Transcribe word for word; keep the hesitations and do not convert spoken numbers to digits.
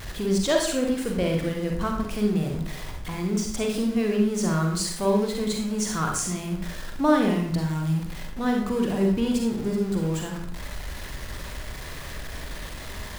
He was just ready for bed when her papa came in, and, taking her in his arms, folded her to his heart, saying, "My own darling, my good, obedient little daughter."